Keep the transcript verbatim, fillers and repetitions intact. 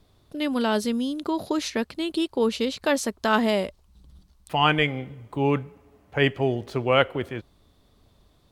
اپنے ملازمین کو خوش رکھنے کی کوشش کر سکتا ہے. Finding good people to work with is